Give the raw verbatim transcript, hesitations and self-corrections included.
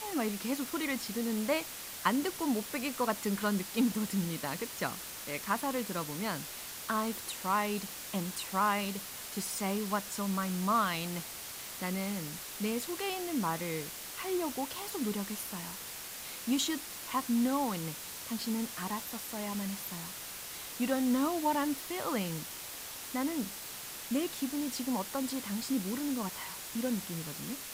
막 이렇게 계속 소리를 지르는데 안 듣고 못 베길 것 같은 그런 느낌도 듭니다. 그쵸? 네, 가사를 들어보면 I've tried and tried to say what's on my mind. 나는 내 속에 있는 말을 하려고 계속 노력했어요. You should have known. 당신은 알았었어야만 했어요. You don't know what I'm feeling. 나는 내 기분이 지금 어떤지 당신이 모르는 것 같아요. 이런 느낌이거든요.